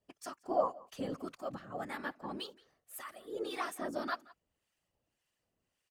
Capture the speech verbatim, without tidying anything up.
चक्को खेलकुदको भावनामा कमी साह्रै निराशाजनक।